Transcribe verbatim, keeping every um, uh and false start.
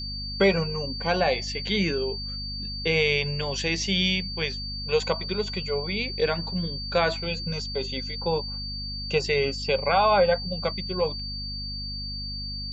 pero nunca la he seguido. Eh, no sé si, pues, los capítulos que yo vi eran como un caso en específico que se cerraba, era como un capítulo